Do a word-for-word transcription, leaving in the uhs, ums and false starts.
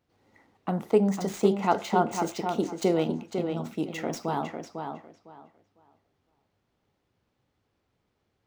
and things to seek out chances to keep doing in your future as well.